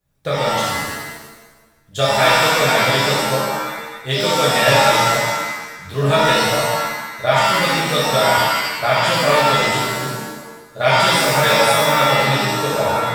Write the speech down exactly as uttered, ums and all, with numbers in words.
ଯଥା ଏକକ ନାଗରିକତ୍ୱ, ଏକକ ନ୍ୟାୟପାଳିକା, ଦୃଢ଼ କେନ୍ଦ୍ର, ରାଷ୍ଟ୍ରପତିଙ୍କ ଦ୍ୱାରା କାର୍ଯ୍ୟପାଳିତ ନିଯୁକ୍ତି, ରାଜ୍ୟସଭାରେ ଅସମାନ ପ୍ରତିନିଧିତ୍ୱ ପ୍ରଦାନ।